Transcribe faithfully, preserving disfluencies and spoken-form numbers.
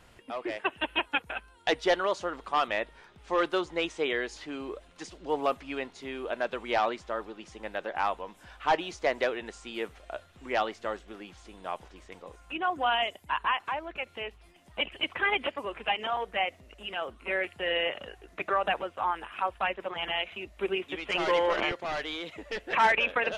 Okay. A general sort of comment for those naysayers who just will lump you into another reality star releasing another album. How do you stand out in a sea of uh, reality stars releasing novelty singles? You know what? I, I look at this. It's it's kind of difficult because I know that, you know, there's the the girl that was on Housewives of Atlanta. She released you a single. Party for your party. Party for the